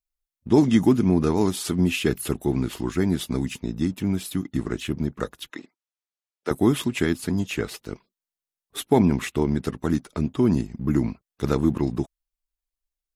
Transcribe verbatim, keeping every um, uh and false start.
Долгие годы ему удавалось совмещать церковное служение с научной деятельностью и врачебной практикой. Такое случается нечасто. Вспомним, что митрополит Антоний Блюм, когда выбрал дух